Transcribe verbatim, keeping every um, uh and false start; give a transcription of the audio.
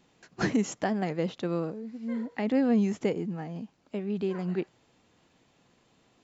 what is stun like vegetable I don't even use that in my everyday language